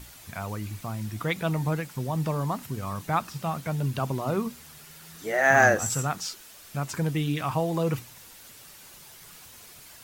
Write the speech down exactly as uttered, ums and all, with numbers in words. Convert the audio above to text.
uh, where you can find the Great Gundam Project for one dollar a month. We are about to start Gundam double oh. Yes. Um, so that's that's going to be a whole load of